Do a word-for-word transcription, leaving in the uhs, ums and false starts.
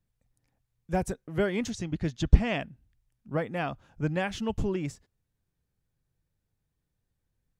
that's very interesting because Japan, right now, the national police